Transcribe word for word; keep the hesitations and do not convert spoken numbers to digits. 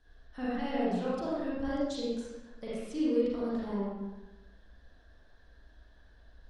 Her hair dropped on her pale cheeks like seaweed on a cloud.